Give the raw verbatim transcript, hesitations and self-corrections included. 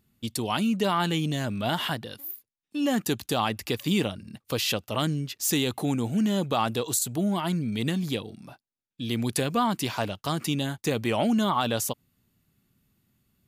لتعيد علينا ما حدث. لا تبتعد كثيراً، فالشطرنج سيكون هنا بعد أسبوع من اليوم. لمتابعة حلقاتنا تابعونا على صفحة